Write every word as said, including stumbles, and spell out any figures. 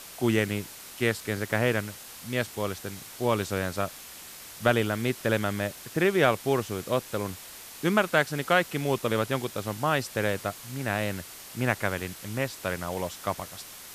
kujeni kesken sekä heidän miespuolisten puolisojensa välillä mittelemämme Trivial Pursuit-ottelun. Ymmärtääkseni kaikki muut olivat jonkun tason maistereita, minä en. Minä kävelin mestarina ulos kapakasta.